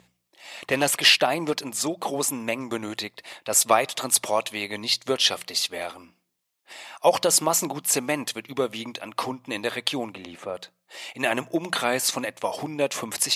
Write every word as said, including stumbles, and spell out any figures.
Denn das Gestein wird in so großen Mengen benötigt, dass weite Transportwege nicht wirtschaftlich wären. Auch das Massengut Zement wird überwiegend an Kunden in der Region geliefert, in einem Umkreis von etwa hundertfünfzig